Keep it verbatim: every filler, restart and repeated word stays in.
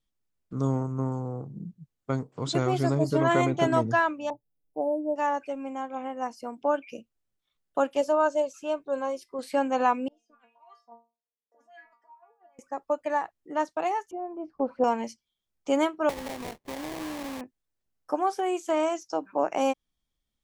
No, no, van- o Yo sea, si una pienso que si gente no una cambia, gente no termina. cambia, puede llegar a terminar la relación. ¿Por qué? Porque eso va a ser siempre una discusión de la misma cosa. Entonces, porque la- las parejas tienen discusiones, tienen problemas, tienen, ¿cómo se dice esto? Po- eh,